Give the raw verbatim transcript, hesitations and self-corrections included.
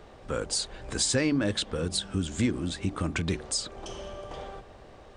Experts, the same experts whose views he contradicts.